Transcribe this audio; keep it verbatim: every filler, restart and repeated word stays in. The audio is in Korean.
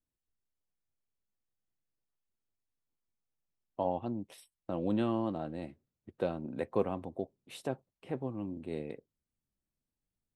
어, 한, 한 오 년 안에 일단 내 거를 한번 꼭 시작해보는 게